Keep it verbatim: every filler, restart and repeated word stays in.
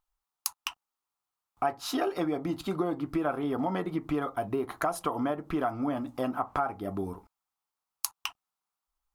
achiel ewi abich kigoyo gi piero ariyo momed gi piero adek kasto omed piero ang'wen en apar gi aboro.